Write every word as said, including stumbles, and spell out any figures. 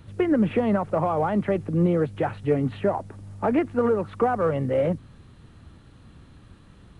spin the machine off the highway and tread for the nearest Just Jeans shop. I get to the little scrubber in there.